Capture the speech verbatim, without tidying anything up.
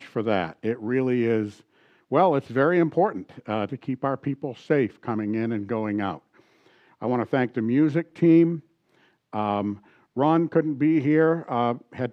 for that. It really is, well, it's very important uh, to keep our people safe coming in and going out. I want to thank the music team. Um, Ron couldn't be here, uh, had